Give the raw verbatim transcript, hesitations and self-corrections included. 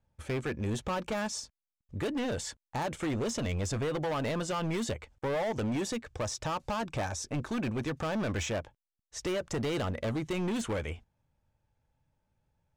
Favorite news podcasts? Good news! Ad-free listening is available on Amazon Music for all the music plus top podcasts included with your Prime membership. Stay up to date on everything newsworthy.